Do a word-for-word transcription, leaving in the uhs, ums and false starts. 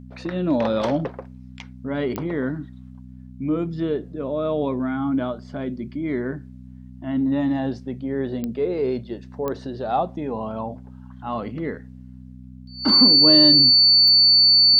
in oil right here, moves it, the oil around outside the gear, and then as the gears engage, it forces out the oil out here. When